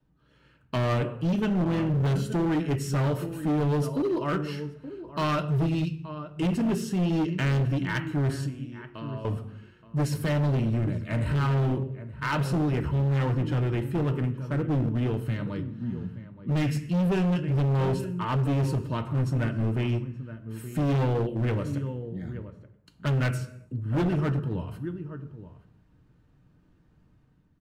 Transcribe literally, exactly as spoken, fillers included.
Uh, even when the story itself feels a little arch, uh, the intimacy and the accuracy of this family unit and how absolutely at home they are with each other, they feel like an incredibly real family, makes even the most obvious of plot points in that movie feel realistic. Yeah. And that's really hard to pull off. Really hard to pull off.